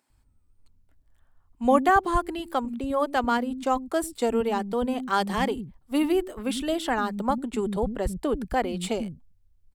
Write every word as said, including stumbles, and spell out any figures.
મોટાભાગની કંપનીઓ તમારી ચોક્કસ જરૂરિયાતોને આધારે વિવિધ વિશ્લેષણાત્મક જૂથો પ્રસ્તુત કરે છે.